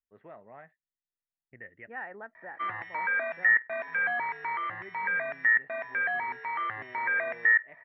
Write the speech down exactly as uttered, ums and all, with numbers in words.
as well, right? He did, yep. Yeah, I loved that novel. So. Originally, this was released for